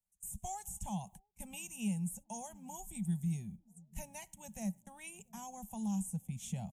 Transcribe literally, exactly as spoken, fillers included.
sports talk, comedians, or movie reviews. Connect with that three-hour philosophy show.